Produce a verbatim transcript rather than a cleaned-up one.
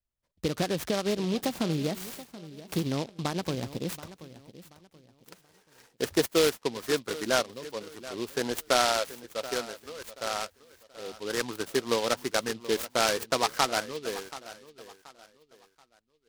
Pero claro, es que va a haber muchas familias que no van a poder hacer esto. Es que esto es como siempre, Pilar, ¿no? Cuando se producen estas situaciones, ¿no? Esta, eh, podríamos decirlo gráficamente, esta, esta bajada, ¿no? De,